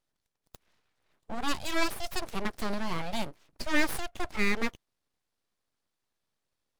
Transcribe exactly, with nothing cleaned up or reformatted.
올해 일월 시즌 개막전으로 열린 투어 실크 바하마